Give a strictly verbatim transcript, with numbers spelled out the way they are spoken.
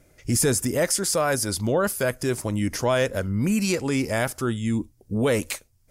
He says the exercise is more effective when you try it immediately after you wake.